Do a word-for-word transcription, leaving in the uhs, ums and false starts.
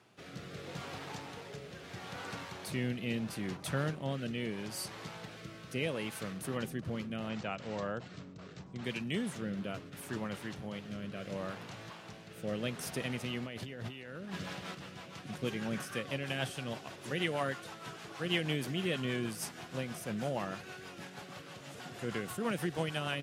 Tune in to Turn on the News daily from free one oh three point nine dot org. You can go to newsroom dot free one oh three point nine dot org for links to anything you might hear here, including links to international radio art, radio news, media news, links, and more. Go to free one oh three point nine